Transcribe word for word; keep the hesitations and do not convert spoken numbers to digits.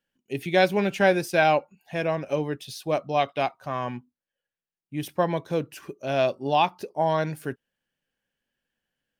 if you guys want to try this out, head on over to sweat block dot com. Use promo code uh, locked on for